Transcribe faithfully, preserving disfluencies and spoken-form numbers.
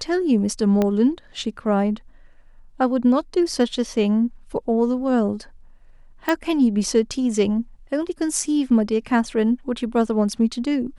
tell you, Mister Morland," she cried. "I would not do such a thing for all the world. How can you be so teasing? Only conceive, my dear Catherine, what your brother wants me to do.